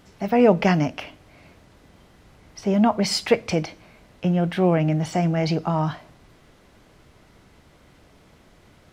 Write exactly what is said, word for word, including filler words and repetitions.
They're very organic. So you're not restricted in your drawing in the same way as you are